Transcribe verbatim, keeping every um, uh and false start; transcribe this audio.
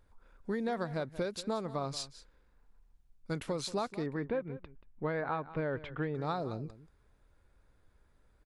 We never had fits, none of us. And 'twas lucky we didn't, way out there to Green Island.